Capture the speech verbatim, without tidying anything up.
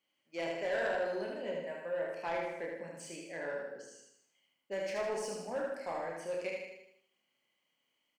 Yet there are a limited number of high-frequency errors. The troublesome word cards look at